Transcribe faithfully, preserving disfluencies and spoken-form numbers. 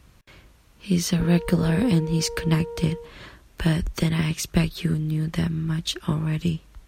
He's a regular and he's connected, but then I expect you knew that much already.